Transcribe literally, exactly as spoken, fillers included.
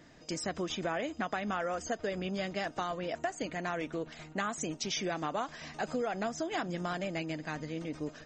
တင်ဆက်ဖို့ရှိပါတယ်နောက်ပိုင်းမှာတော့ဆက်သွယ်မေးမြန်းခန်းအပါအဝင်အပတ်စဉ်ကဏ္ဍတွေကိုနားဆင်ကြည့်ရှုရမှာပါအခုတော့နောက်ဆုံးရမြန်မာနဲ့နိုင်ငံတကာသတင်းတွေကို